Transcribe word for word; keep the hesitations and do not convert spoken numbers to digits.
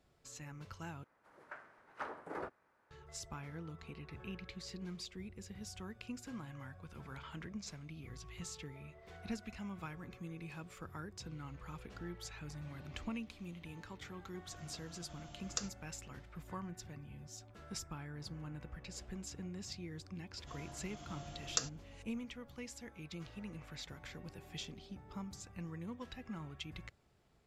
Sam McLeod. Spire, located at eighty-two Sydenham Street, is a historic Kingston landmark with over one hundred seventy years of history. It has become a vibrant community hub for arts and non-profit groups, housing more than twenty community and cultural groups, and serves as one of Kingston's best large performance venues. The Spire is one of the participants in this year's Next Great Save competition, aiming to replace their aging heating infrastructure with efficient heat pumps and renewable technology to